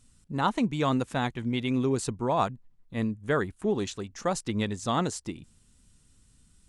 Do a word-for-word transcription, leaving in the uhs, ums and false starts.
Nothing beyond the fact of meeting Louis abroad and very foolishly trusting in his honesty.